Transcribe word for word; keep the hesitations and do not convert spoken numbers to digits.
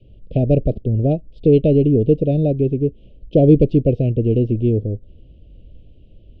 Khyber Pakhtunkhwa state है जिहड़ी उहदे च रहन लग गए सीगे चौबी पच्ची परसेंट जिहड़े सीगे ओह